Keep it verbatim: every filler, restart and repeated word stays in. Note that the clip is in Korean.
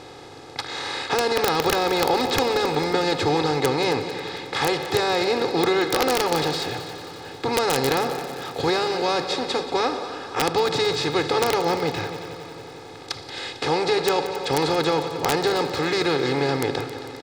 하나님은 아브라함이 엄청난 문명의 좋은 환경인 갈대아인 우르를 떠나라고 하셨어요. 뿐만 아니라 고향과 친척과 아버지의 집을 떠나라고 합니다. 경제적, 정서적 완전한 분리를 의미합니다.